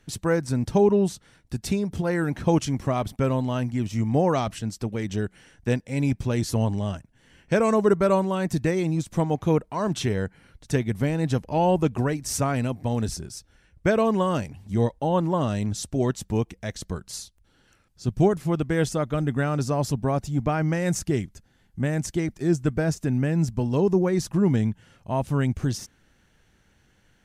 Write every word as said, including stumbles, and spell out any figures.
spreads and totals to team, player, and coaching props, BetOnline gives you more options to wager than any place online. Head on over to BetOnline today and use promo code ARMCHAIR to take advantage of all the great sign-up bonuses. BetOnline, your online sportsbook experts. Support for the Bearstalk Underground is also brought to you by Manscaped. Manscaped is the best in men's below-the-waist grooming, offering precise